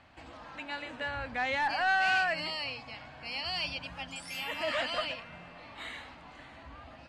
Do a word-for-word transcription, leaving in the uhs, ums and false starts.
Tinggalin tuh gaya euy. Gaya euy jadi panitia euy.